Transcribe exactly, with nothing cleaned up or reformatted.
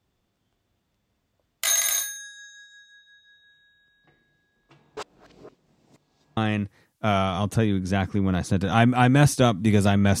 Uh, I'll tell you exactly when I sent it. I, I messed up because I messed